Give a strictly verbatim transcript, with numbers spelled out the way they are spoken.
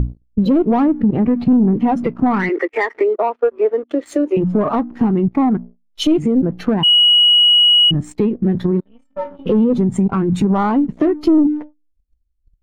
J Y P Entertainment has declined the casting offer given to Suzy for upcoming film, Chasing the Trap. In a statement released by the agency on July thirteenth,